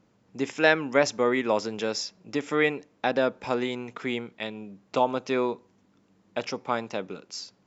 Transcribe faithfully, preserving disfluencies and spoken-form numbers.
Difflam Raspberry Lozenges Differin Adapalene Cream and Dhamotil Atropine Tablets